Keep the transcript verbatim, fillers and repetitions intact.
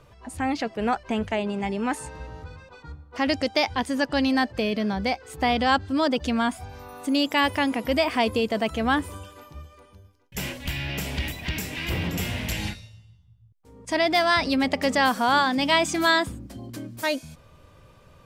さん色の展開になります。軽くて厚底になっているのでスタイルアップもできます。スニーカー感覚で履いていただけます。それでは夢得情報をお願いします。はい、